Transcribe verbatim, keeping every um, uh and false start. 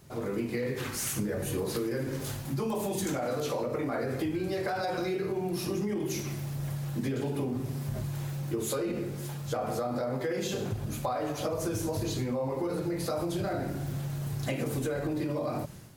Para mim que é, se me é possível saber, de uma funcionária da escola primária de Timbinha que anda a agredir os, os miúdos, desde outubro. Eu sei, já apresentaram queixa, os pais gostavam de saber se vocês sabiam alguma coisa, como é que está a funcionar. É que a funcionária continua lá.